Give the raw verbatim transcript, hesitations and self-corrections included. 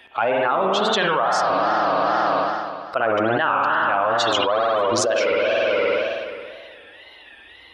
I acknowledge his generosity, but I do not acknowledge his right of possession.